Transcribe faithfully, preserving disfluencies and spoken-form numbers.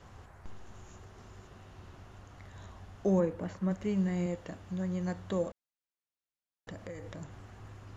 ой посмотри на это но не на то это